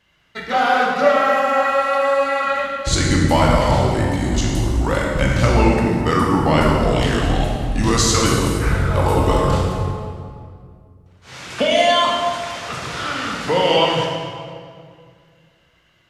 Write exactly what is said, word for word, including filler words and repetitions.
Say goodbye to holiday deals you will regret, and hello to a better provider all year long. U S Cellular. Hello, better. Four. Four.